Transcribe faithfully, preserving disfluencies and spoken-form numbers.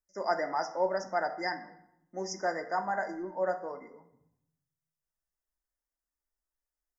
además obras para piano, música de cámara y un oratorio.